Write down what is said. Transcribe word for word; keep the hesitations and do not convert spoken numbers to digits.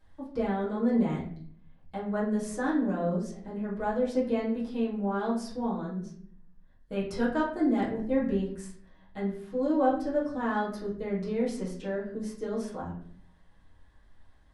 down on the net, and when the sun rose and her brothers again became wild swans, they took up the net with their beaks and flew up to the clouds with their dear sister who still slept.